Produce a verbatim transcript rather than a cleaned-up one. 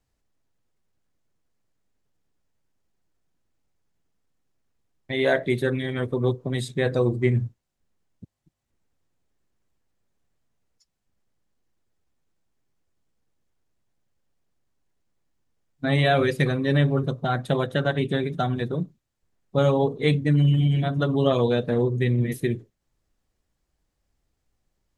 नहीं यार, टीचर ने मेरे को बहुत पनिश किया था उस दिन। नहीं यार, वैसे गंदे नहीं बोल सकता, अच्छा बच्चा था टीचर के सामने तो। पर वो एक दिन मतलब बुरा हो गया था उस दिन में सिर्फ।